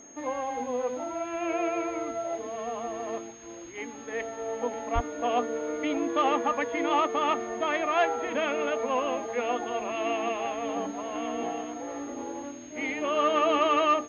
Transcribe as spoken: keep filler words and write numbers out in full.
Softratta, vinta, avvicinata dai raggi delle proprie sarà. Io